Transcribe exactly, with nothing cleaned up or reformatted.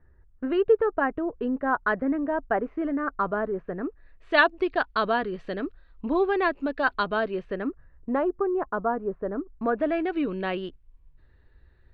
వీటితో పాటు ఇంకా అదనంగా పరిశీలనా అబార్యసనం, శాబ్దిక అబార్యసనం, భూవనాత్మక అబార్యసనం, నైపుణ్య అబార్యసనం మొదలైనవి ఉన్నాయి.